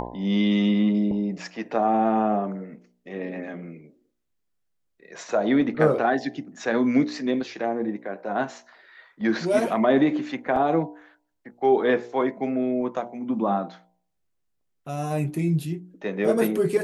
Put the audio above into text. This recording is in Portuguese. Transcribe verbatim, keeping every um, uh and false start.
E diz que tá. É, saiu ele de cartaz, ah. e o que saiu, muitos cinemas tiraram ele de cartaz, e os que, a maioria que ficaram ficou, é, foi como tá como dublado. Ah, entendi. Entendeu? É, mas Tem... porque